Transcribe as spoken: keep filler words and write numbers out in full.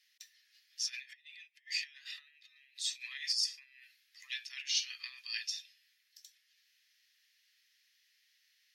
Seine wenigen Bücher handeln zumeist von proletarischer Arbeit.